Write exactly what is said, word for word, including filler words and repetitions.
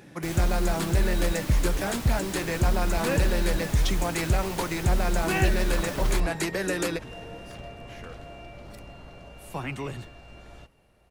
Body la la la, le le le le. You can can de de la la la, le le le le. She want the long body la la la, le le le le. Up inna the belly le le. Sure. Find Lynn.